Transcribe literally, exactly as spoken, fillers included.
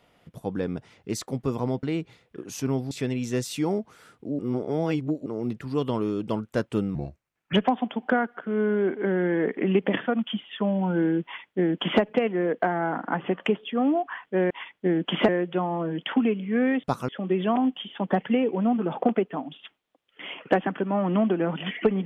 problème. Est-ce qu'on peut vraiment parler, selon vous, nationalisation ou on, on est toujours dans le, dans le tâtonnement ? Je pense en tout cas que euh, les personnes qui sont euh, euh, qui s'attellent à, à cette question, euh, euh, qui sont dans euh, tous les lieux, Par... sont des gens qui sont appelés au nom de leurs compétences, pas simplement au nom de leur disponibilité.